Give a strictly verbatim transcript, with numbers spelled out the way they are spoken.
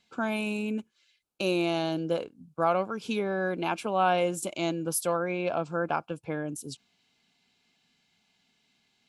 Ukraine and brought over here, naturalized, and the story of her adoptive parents is